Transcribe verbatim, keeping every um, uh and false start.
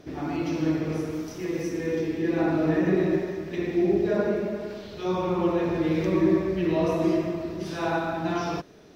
Amici, sia sljedeći tjedan dovedene, prikupljati dobro one prijedloge, milosti za našu